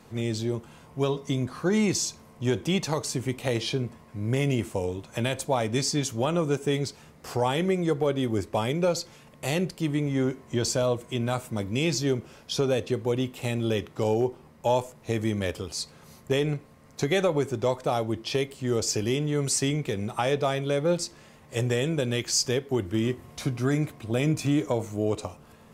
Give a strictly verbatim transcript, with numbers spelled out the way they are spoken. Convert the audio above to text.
magnesium will increase your detoxification manyfold. And that's why this is one of the things, priming your body with binders and giving you yourself enough magnesium so that your body can let go of heavy metals. Then together with the doctor, I would check your selenium, zinc and iodine levels. And then the next step would be to drink plenty of water.